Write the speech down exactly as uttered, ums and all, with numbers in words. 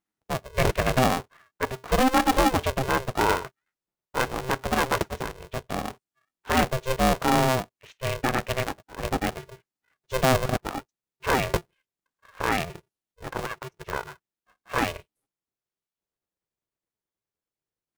持ってるけれど、あの車の方もちょっとなんとか、あの、マクドナルドさんにちょっと、早く自動化をしていただければありがたいですね。自動運転。はい。はい。中村かつじゃあ、はい。